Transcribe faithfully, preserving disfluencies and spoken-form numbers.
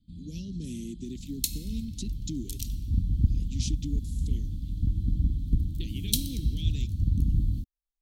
well made that if you're going to do it, uh, you should do it fairly. Yeah, you know who would run a